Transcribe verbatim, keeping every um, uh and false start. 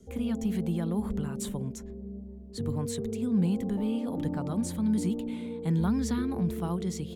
creatieve dialoog plaatsvond. Ze begon subtiel mee te bewegen op de cadans van de muziek en langzaam ontvouwde zich